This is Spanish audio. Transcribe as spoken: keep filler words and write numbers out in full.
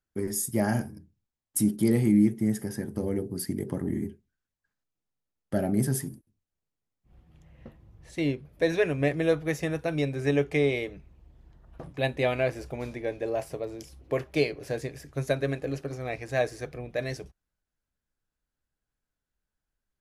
pues ya, si quieres vivir, tienes que hacer todo lo posible por vivir. Para mí es así. Sí, pues bueno, me, me lo cuestiono también desde lo que planteaban a veces como en digo, en The Last of Us. es, ¿Por qué? O sea, si- constantemente los personajes a veces se preguntan eso.